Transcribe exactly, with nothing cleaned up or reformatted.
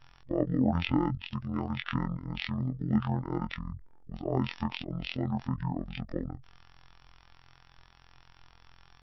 Bob lowered his head, sticking out his chin and assuming a belligerent attitude, with eyes fixed on the slender figure of his opponent.